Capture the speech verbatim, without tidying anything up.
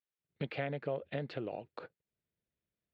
Mechanical interlock